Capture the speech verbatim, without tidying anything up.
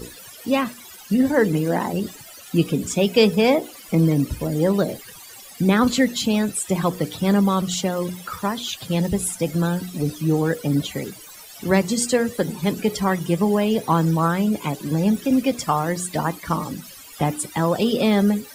Yeah, you heard me right. You can take a hit and then play a lick. Now's your chance to help the Canna Mom Show crush cannabis stigma with your entry. Register for the Hemp Guitar giveaway online at lamkin guitars dot com. That's L A M